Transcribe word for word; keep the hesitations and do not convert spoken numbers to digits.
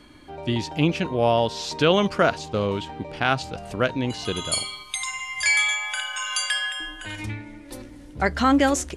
These ancient walls still impress those who pass the threatening citadel. Arkhangelsk